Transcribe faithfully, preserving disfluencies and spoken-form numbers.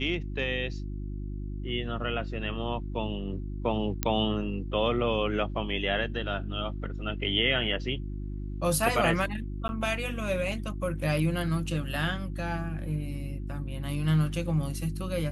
chistes y nos relacionemos con, con, con todos los, los familiares de las nuevas personas que llegan y así. O sea, ¿Te de igual parece? manera son varios los eventos porque hay una noche blanca, eh, también hay una noche, como dices tú, que ya